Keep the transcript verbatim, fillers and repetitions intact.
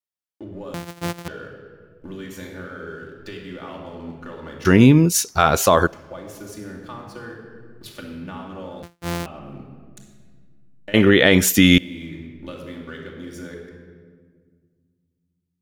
was releasing her debut album, Girl of My Dreams. I uh, saw her twice this year in concert. It was phenomenal. Um, angry, angsty lesbian breakup music.